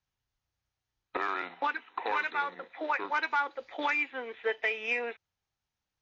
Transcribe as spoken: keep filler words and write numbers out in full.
What, what about the po- What about the poisons that they use